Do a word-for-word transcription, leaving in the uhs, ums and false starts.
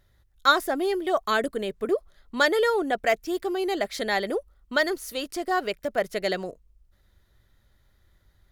ఆ సమయంలో ఆడుకునేప్పుడు మనలో ఉన్న ప్రత్యేకమైన లక్షణాలను మనం స్వేచ్ఛగా వ్యక్తపరచగలము.